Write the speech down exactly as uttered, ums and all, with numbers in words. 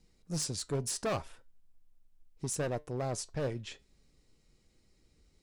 "This is good stuff," he said at the last page.